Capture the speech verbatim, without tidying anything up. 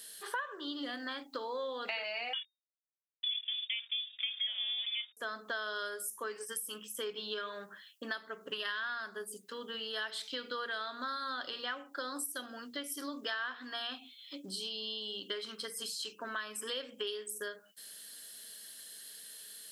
família, né, toda. É. Tantas coisas assim que seriam inapropriadas e tudo, e acho que o dorama, ele alcança muito esse lugar, né, de da gente assistir com mais leveza.